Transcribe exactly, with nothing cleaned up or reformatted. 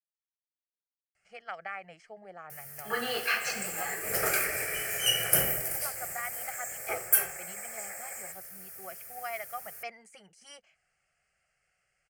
เฮ็ดเราได้ในช่วงเวลานั้นเนาะวันนี้ค่ะสำหรับสัปดาห์นี้นะคะพี่แอบเปลี่ยนไปนิดนึงแล้วว่าเดี๋ยวเราจะมีตัวช่วยแล้วก็เหมือนเป็นสิ่งที่